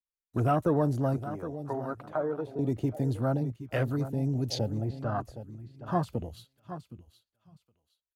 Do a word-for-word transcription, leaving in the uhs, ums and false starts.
Without the ones like you, who work tirelessly to keep things running, everything would suddenly stop. Hospitals, hospitals, hospitals.